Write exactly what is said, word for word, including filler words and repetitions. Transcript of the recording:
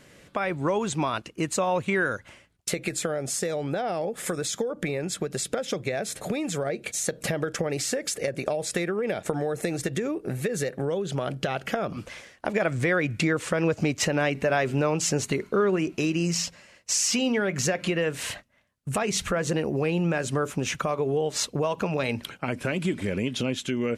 By Rosemont, it's all here. Tickets are on sale now for the Scorpions with the special guest, Queensryche, September twenty-sixth at the Allstate Arena. For more things to do, visit rosemont dot com. I've got a very dear friend with me tonight that I've known since the early eighties. Senior Executive Vice President Wayne Messmer from the Chicago Wolves. Welcome, Wayne. Hi, thank you, Kenny. It's nice to uh,